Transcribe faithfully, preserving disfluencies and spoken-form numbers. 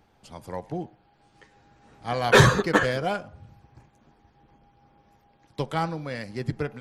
του ανθρώπου. Αλλά από εκεί και πέρα το κάνουμε γιατί πρέπει